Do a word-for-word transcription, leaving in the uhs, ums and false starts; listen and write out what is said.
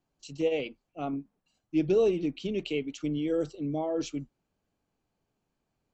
today. Um, the ability to communicate between the Earth and Mars would